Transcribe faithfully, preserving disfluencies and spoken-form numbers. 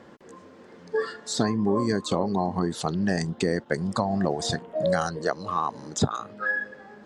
細妹約左我去粉嶺嘅丙江路食晏飲下午茶